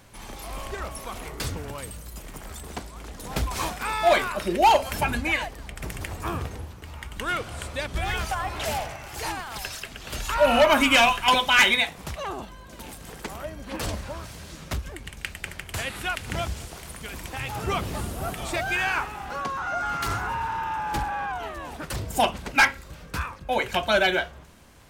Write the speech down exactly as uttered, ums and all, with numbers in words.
You're a fucking toy. โอ้ยโอ้โหฟันอย่างนี้ Bruce, step in. โอ้โหมาทีเดียวเอาเราตายอย่างนี้เนี่ย Heads up, Brooks. Gonna tag Brooks. Check it out. สดนักโอ้ยเคาน์เตอร์ได้ด้วย